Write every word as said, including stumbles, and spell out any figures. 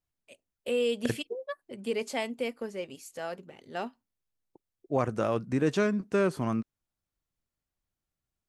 E, e di E film di recente cosa hai visto di bello? guarda, di recente sono